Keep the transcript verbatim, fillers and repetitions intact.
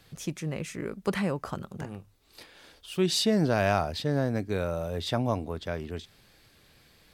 体制内是不太有可能的。嗯，所以现在啊，现在那个香港国家，也就是